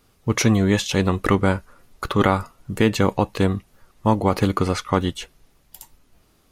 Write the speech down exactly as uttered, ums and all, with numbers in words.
"Uczynił jeszcze jedną próbę, która, wiedział o tym, mogła tylko zaszkodzić."